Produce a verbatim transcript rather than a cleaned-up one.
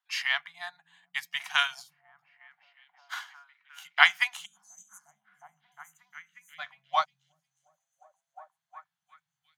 champion is because he, I think he, like what